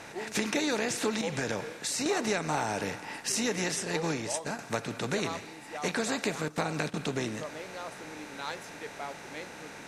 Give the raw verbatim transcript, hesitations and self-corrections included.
Finché io resto libero sia di amare sia di essere egoista, va tutto bene. E cos'è che fa andare tutto bene?